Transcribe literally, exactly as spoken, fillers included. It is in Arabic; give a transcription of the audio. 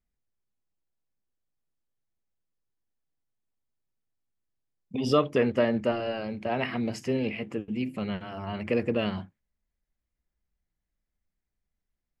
بالظبط. انت انت انت انا حمستني الحته دي، فانا انا كده كده.